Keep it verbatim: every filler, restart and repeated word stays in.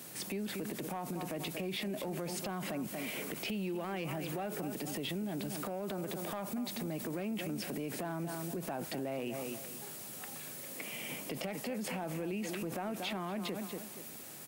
dispute with the Department of Education over staffing. The T U I has welcomed the decision and has called on the department to make arrangements for the exams without delay. Detectives have released without charge